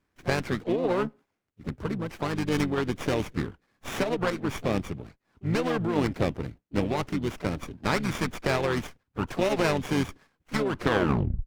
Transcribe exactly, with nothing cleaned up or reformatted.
Patrick, or you can pretty much find it anywhere that sells beer. Celebrate responsibly. Miller Brewing Company, Milwaukee, Wisconsin. ninety-six calories per twelve ounces, fewer calories.